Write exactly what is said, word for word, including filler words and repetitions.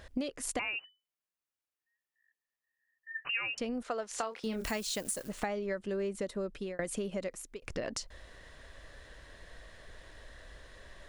Next step, full of sulky impatience at the failure of Louisa to appear as he had expected.